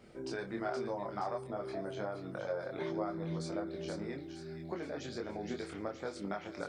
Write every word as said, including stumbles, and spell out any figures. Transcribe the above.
بما أنه انعرفنا في مجال الحوامل وسلامة الجنين، كل الأجهزة اللي موجودة في المركز من ناحية